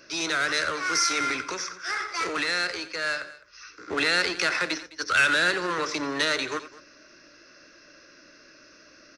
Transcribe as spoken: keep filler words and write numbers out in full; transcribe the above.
على أنفسهم بالكفر أولئك أولئك حبطت أعمالهم وفي النار هم